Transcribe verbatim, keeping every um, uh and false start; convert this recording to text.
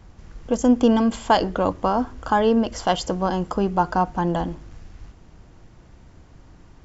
Chrysanthemum Fried Grouper Curry Mixed Vegetable and Kuih Bakar Pandan